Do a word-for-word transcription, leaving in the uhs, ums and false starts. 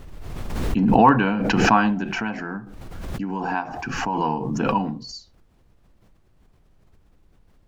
In order to find the treasure, you will have to follow the ohms.